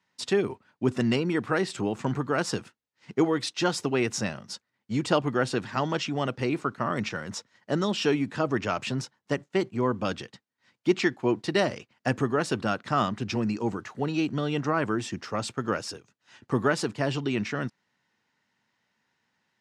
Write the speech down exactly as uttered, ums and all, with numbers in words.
too, with the Name Your Price tool from Progressive. It works just the way it sounds. You tell Progressive how much you want to pay for car insurance, and they'll show you coverage options that fit your budget. Get your quote today at Progressive dot com to join the over twenty-eight million drivers who trust Progressive. Progressive Casualty Insurance.